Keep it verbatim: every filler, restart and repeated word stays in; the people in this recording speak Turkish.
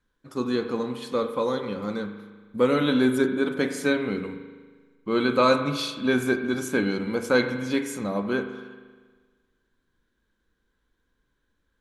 tadı yakalamışlar falan ya. Hani ben öyle lezzetleri pek sevmiyorum. Böyle daha niş lezzetleri seviyorum. Mesela gideceksin abi.